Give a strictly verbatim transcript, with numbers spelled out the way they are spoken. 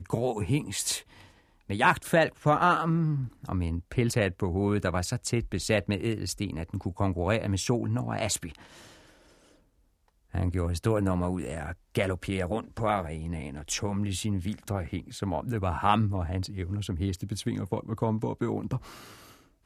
grå hingst med jagtfalk på armen og med en pelshat på hovedet, der var så tæt besat med ædelsten, at den kunne konkurrere med solen over Asby. Han gjorde et stort nummer ud af at galoppere rundt på arenaen og tumle sin vildre hing, som om det var ham og hans evner som hestebetvinger folk var kommet på at beundre.